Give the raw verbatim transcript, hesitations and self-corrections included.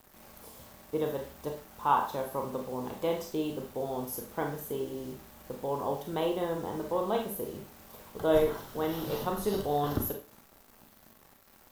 bit of a departure from the Bourne Identity, the Bourne Supremacy, the Bourne Ultimatum, and the Bourne Legacy. Although when it comes to the Bourne